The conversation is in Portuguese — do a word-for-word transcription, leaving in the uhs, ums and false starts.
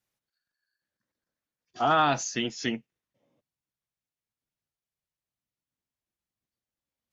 Ah, sim, sim.